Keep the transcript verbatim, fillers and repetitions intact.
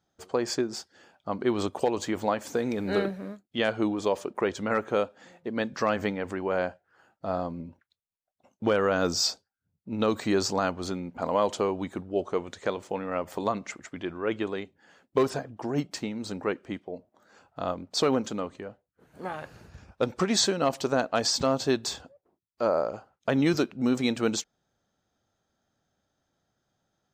places. Um, it was a quality of life thing in that mm-hmm. Yahoo was off at Great America. It meant driving everywhere. Um, whereas Nokia's lab was in Palo Alto. We could walk over to California Lab for lunch, which we did regularly. Both had great teams and great people. Um, so I went to Nokia. Right. And pretty soon after that, I started, uh, I knew that moving into industry